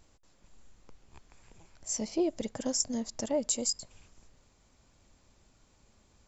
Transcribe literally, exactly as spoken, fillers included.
софия прекрасная вторая часть